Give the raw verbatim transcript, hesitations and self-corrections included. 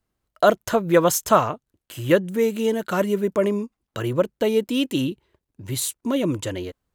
अर्थव्यवस्था कियद्वेगेन कार्यविपणिं परिवर्तयतीति विस्मयं जनयति।